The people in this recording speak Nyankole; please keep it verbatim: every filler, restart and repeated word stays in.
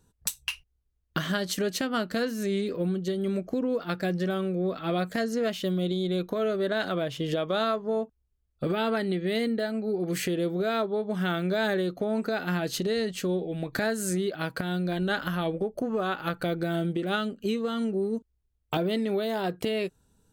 Aha kiro ky'abakazi omugyenyi mukuru akagira ngu abakazi bashemereire kworobera abashaija baabo baaba nibenda ngu obushwere bwabo buhangare, kwonka aha kiro ekyo omukazi akangana ahabw'okuba akagambira iba ngu abe niwe yateeka.